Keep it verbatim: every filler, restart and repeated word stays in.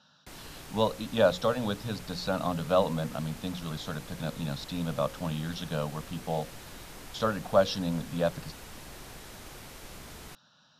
Well, y yeah, starting with his descent on development, I mean, things really started picking up, you know, steam about twenty years ago where people started questioning the efficacy